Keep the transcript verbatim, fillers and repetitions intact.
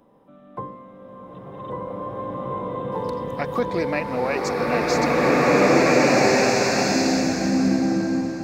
I quickly make my way to the next.